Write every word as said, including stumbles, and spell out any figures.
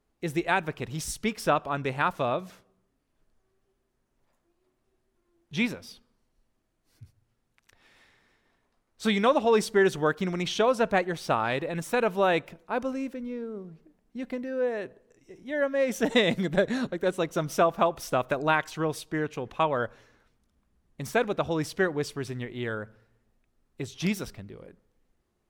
is the advocate. He speaks up on behalf of Jesus. So you know the Holy Spirit is working when he shows up at your side, and instead of like, I believe in you, you can do it, you're amazing, like that's like some self-help stuff that lacks real spiritual power. Instead, what the Holy Spirit whispers in your ear is Jesus can do it.